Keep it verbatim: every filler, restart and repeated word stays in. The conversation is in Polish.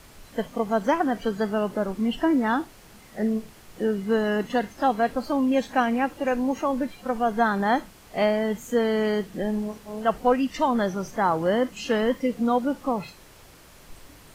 te wprowadzane przez deweloperów mieszkania w czerwcowe to są mieszkania, które muszą być wprowadzane, z, no, policzone zostały przy tych nowych kosztach.